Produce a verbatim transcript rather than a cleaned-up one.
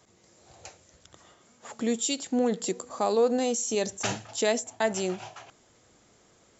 включить мультик холодное сердце часть один